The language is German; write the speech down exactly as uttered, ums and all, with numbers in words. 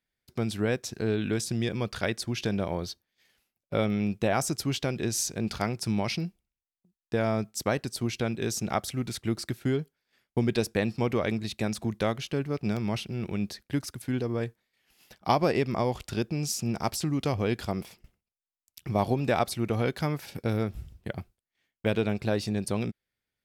Response Red äh, löst in mir immer drei Zustände aus. Ähm, der erste Zustand ist ein Drang zum Moschen. Der zweite Zustand ist ein absolutes Glücksgefühl, womit das Bandmotto eigentlich ganz gut dargestellt wird, ne? Moschen und Glücksgefühl dabei. Aber eben auch drittens ein absoluter Heulkrampf. Warum der absolute Heulkrampf? Äh, ja, werde dann gleich in den Song